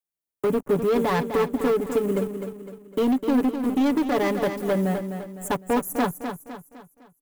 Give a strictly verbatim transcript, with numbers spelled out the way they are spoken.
ഒരു പുതിയ ലാപ്ടോപ്പ് ചോദിച്ചെങ്കിലും എനിക്ക് ഒരു പുതിയത് തരാൻ പറ്റില്ലെന്ന് സപ്പോർട്ട് സ്റ്റാഫ്